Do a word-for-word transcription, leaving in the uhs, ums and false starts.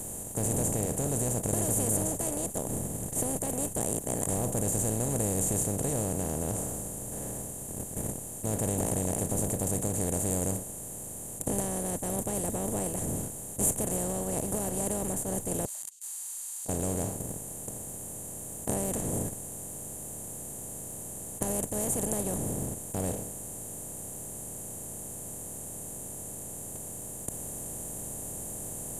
cositas que todos los días aprenden cosas nuevas. Pero si es un cañito, es un cañito ahí de la... No, pero ese es el nombre, si es un río, no, no. No, Karina, Karina, ¿qué pasa? ¿Qué pasa ahí con geografía, bro? No, no, vamos a bailar, vamos a bailar. Dice que río Guaviare o Amazonas te lo... Aloga. A ver. A ver, te voy a decir una yo. A ver.